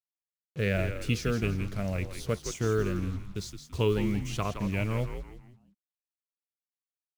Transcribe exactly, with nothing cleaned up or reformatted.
a uh, t-shirt and kind of like sweatshirt and just clothing shop in general.